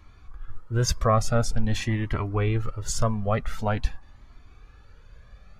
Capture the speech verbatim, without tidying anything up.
This process initiated a wave of some white flight.